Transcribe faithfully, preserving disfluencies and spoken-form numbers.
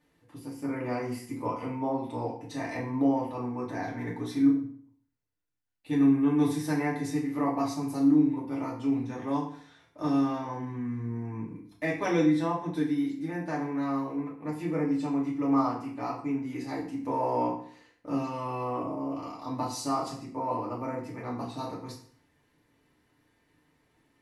Possa essere realistico, è molto cioè è molto a lungo termine, così lu che non non non si sa neanche se vivrò abbastanza a lungo per raggiungerlo. Uhm, è quello diciamo appunto di diventare una un una figura diciamo diplomatica, quindi sai tipo, uhm, ambassa cioè tipo lavorare tipo in ambasciata, ques